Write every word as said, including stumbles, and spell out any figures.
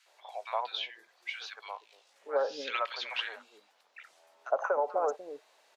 rempart dessus, je sais pas. Ouais, c'est l'impression que j'ai. Après, rempart aussi,